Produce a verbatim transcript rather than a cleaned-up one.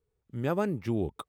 مے ون جوک ۔